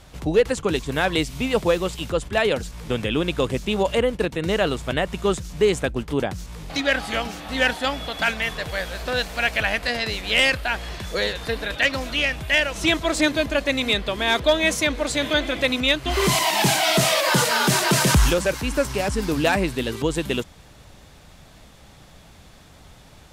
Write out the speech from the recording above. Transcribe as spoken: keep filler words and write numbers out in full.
juguetes coleccionables, videojuegos y cosplayers, donde el único objetivo era entretener a los fanáticos de esta cultura. Diversión, diversión totalmente, pues. Esto es para que la gente se divierta, pues, se entretenga un día entero. cien por ciento entretenimiento, Megacon es cien por ciento entretenimiento. Los artistas que hacen doblajes de las voces de los